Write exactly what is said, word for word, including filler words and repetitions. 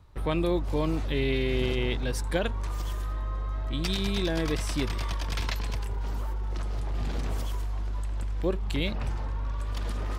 Jugando con eh, la Scar y la M P siete. Porque